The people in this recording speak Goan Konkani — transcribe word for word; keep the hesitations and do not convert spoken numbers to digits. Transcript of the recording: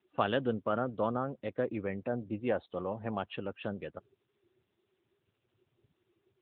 फाल्यां दनपारां दोनांक एका इव्हँटांत बिझी आसतलों हें मातशें लक्षांत घेता